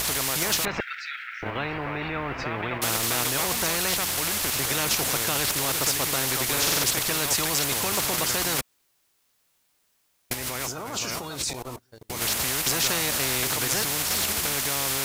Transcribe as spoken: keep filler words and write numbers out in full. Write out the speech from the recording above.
יש כסף ראינו מיליון ציורים מהמאות האלה בגלל שהוא חקר את תנועת השפתיים ובגלל שאתה מסתכל על הציור הזה מכל מקום בחדר. זה לא משהו שקוראים ציורים אחרים. זה ש...